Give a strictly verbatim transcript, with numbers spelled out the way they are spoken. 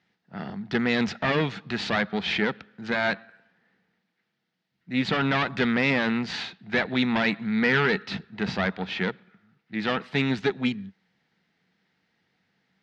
um, demands of discipleship, that these are not demands that we might merit discipleship. These aren't things that we